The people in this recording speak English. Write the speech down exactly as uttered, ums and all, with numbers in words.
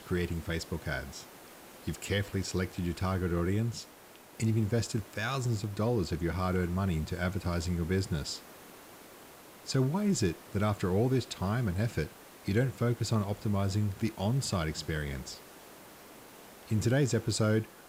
creating Facebook ads. You've carefully selected your target audience, and you've invested thousands of dollars of your hard-earned money into advertising your business. So why is it that after all this time and effort, you don't focus on optimizing the on-site experience? In today's episode,